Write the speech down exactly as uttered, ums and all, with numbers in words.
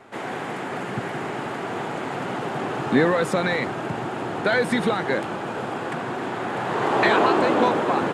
Leroy Sané. Da ist die Flanke. Er hat den Kopfball.